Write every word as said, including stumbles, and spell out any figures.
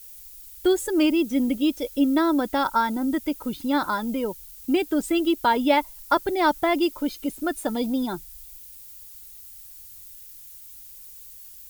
तुस मेरी जिंदगी च इन्ना मता आनंद ते खुशियां आह्नदे ओ। में तुसें गी पाइयै अपने आपै गी खुशकिस्मत समझनी आं।